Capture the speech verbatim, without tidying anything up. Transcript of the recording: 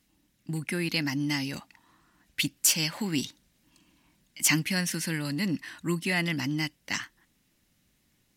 목요일에 만나요. 빛의 호위. 장편 소설로는 로규안을 만났다.